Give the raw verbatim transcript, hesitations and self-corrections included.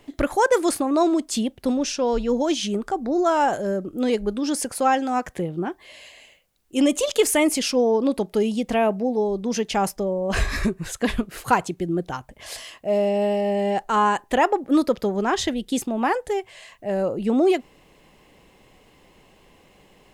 Приходив в основному тіп, тому що його жінка була, ну, якби дуже сексуально активна. І не тільки в сенсі, що, ну, тобто, її треба було дуже часто, скажімо, в хаті підметати. Е, а треба, ну, тобто, вона ще в якісь моменти е, йому як